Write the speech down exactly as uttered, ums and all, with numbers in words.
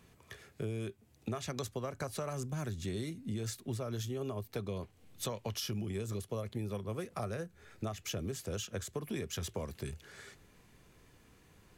Nasza gospodarka coraz bardziej jest uzależniona od tego, co otrzymuje z gospodarki międzynarodowej, ale nasz przemysł też eksportuje przez porty.